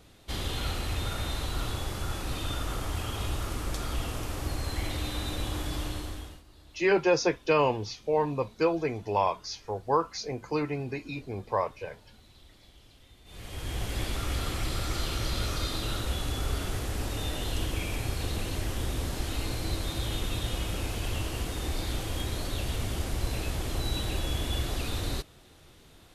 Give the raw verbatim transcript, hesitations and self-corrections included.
Geodesic domes form the building blocks for works including the Eden Project.